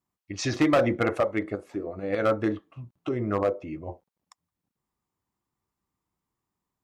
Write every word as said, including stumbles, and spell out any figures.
Il sistema di prefabbricazione era del tutto innovativo.